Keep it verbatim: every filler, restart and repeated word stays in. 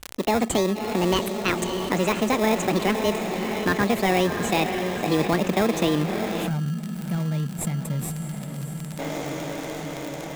You build a team from the net out. That was exactly exact words when he drafted Marc-Andre Fleury. He said that he would wanted to build a team from goalie centres.